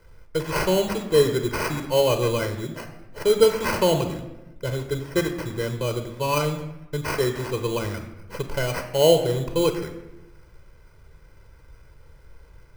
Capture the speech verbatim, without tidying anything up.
As the Psalms of David exceed all other language, so does the psalmody that has been fitted to them by the divines and sages of the land surpass all vain poetry.